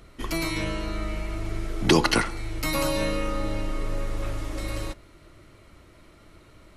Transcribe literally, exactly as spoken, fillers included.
Доктор.